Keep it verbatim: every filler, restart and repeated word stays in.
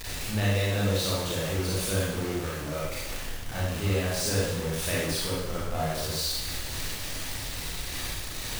many another soldier who was a firm believer in work, and here certainly with Faith's work apparatus.